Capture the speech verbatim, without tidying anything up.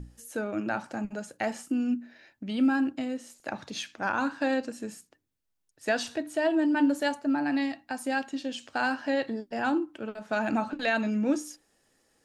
So, und auch dann das Essen, wie man isst, auch die Sprache, das ist sehr speziell, wenn man das erste Mal eine asiatische Sprache lernt oder vor allem auch lernen muss.